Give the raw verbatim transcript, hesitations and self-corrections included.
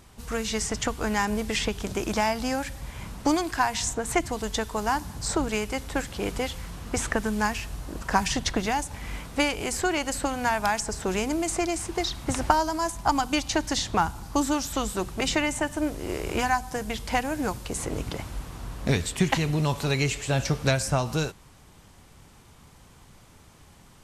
projesi çok önemli bir şekilde ilerliyor. Bunun karşısında set olacak olan Suriye'dir, Türkiye'dir. Biz kadınlar karşı çıkacağız. Ve Suriye'de sorunlar varsa Suriye'nin meselesidir. Bizi bağlamaz ama bir çatışma, huzursuzluk, Beşar Esad'ın yarattığı bir terör yok kesinlikle. Evet, Türkiye bu noktada geçmişten çok ders aldı.